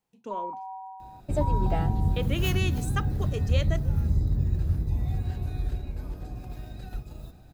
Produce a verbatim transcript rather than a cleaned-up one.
towde e degereji sappo e jeetati